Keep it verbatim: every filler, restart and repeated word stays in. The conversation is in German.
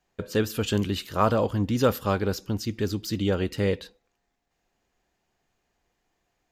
bleibt selbstverständlich gerade auch in dieser Frage das Prinzip der Subsidiarität.